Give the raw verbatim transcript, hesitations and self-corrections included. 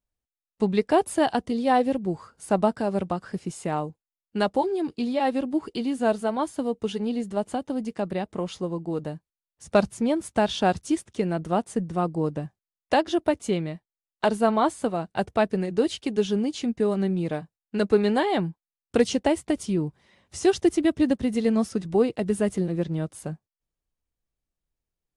Публикация от Илья Авербух, собака Авербах официал. Напомним, Илья Авербух и Лиза Арзамасова поженились двадцатого декабря прошлого года. Спортсмен старше артистки на двадцать два года. Также по теме. Арзамасова от папиной дочки до жены чемпиона мира. Напоминаем? Прочитай статью. Все, что тебе предопределено судьбой, обязательно вернется.